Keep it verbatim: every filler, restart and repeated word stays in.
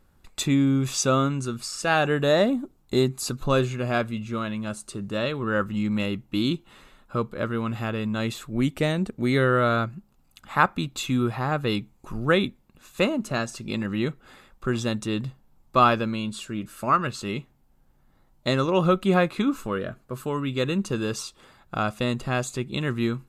Two Sons of Saturday. It's a pleasure to have you joining us today, wherever you may be. Hope everyone had a nice weekend. We are uh, happy to have a great, fantastic interview presented by the Main Street Pharmacy, and a little hokey haiku for you before we get into this uh, fantastic interview